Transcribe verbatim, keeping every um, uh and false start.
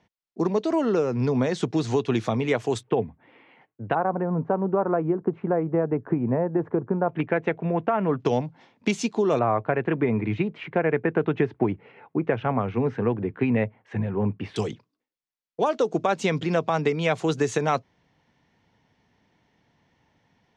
Următorul nume supus votului familiei a fost Tom, dar am renunțat nu doar la el, cât și la ideea de câine, descărcând aplicația cu motanul Tom, pisicul ăla care trebuie îngrijit și care repetă tot ce spui. Uite, așa am ajuns în loc de câine să ne luăm pisoi. O altă ocupație în plină pandemie a fost desenat.